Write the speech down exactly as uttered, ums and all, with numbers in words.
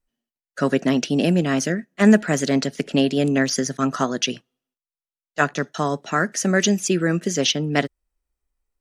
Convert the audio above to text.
COVID nineteen immunizer, and the president of the Canadian Nurses of Oncology. Doctor Paul Parks, emergency room physician, medicine